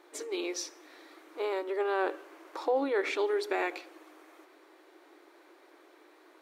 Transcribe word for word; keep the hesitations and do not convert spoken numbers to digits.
and knees, and you're gonna pull your shoulders back